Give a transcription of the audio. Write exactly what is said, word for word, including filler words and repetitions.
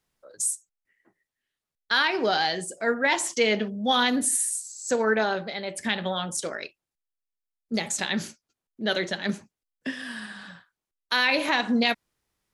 I was arrested once, sort of, and it's kind of a long story. Next time, another time. I have never